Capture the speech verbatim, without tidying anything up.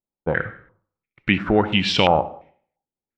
there, before he saw